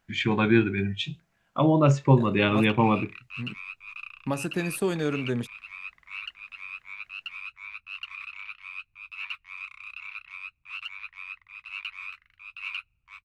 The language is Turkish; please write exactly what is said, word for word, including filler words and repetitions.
bir şey olabilirdi benim için. Ama o nasip olmadı yani onu Mas- yapamadık. Masa tenisi oynuyorum demiş.